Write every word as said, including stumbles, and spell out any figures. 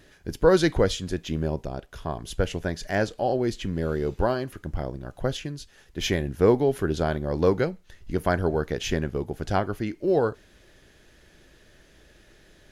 It's brosequestions at gmail dot com. Special thanks, as always, to Mary O'Brien for compiling our questions, to Shannon Vogel for designing our logo. You can find her work at Shannon Vogel Photography or